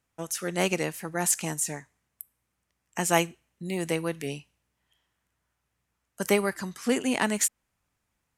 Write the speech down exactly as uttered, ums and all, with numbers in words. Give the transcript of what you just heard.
results were negative for breast cancer, as I knew they would be. But they were completely unexpected.